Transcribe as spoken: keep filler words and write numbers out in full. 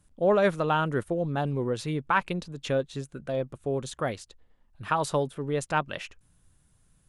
All over the land, reformed men were received back into the churches that they had before disgraced, and households were re-established.